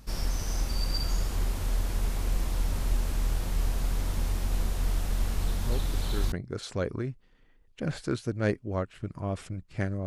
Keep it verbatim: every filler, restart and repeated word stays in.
Observing this slightly, just as the night watchman often cannot